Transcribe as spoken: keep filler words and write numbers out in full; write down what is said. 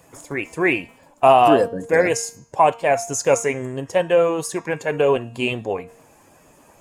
Three, three. Uh, three I think, various yeah. podcasts discussing Nintendo, Super Nintendo, and Game Boy